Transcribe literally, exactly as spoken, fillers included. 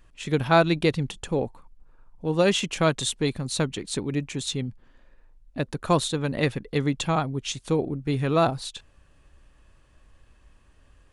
She could hardly get him to talk, although she tried to speak on subjects that would interest him at the cost of an effort every time which she thought would be her last.